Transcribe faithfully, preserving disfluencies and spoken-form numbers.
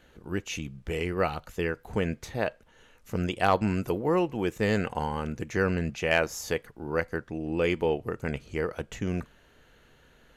Richie Bayrock, their quintet, from the album The World Within on the German Jazz Sick record label. We're going to hear a tune